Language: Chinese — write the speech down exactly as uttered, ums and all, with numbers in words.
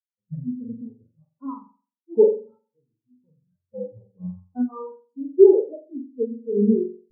看医生的过程吗？啊，过程嘛，沟通吗？呃，其实我会一天天录。